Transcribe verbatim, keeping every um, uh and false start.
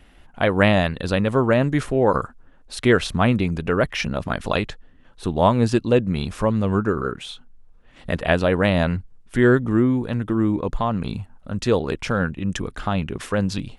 I ran as I never ran before, scarce minding the direction of my flight, so long as it led me from the murderers. And as I ran, fear grew and grew upon me, until it turned into a kind of frenzy.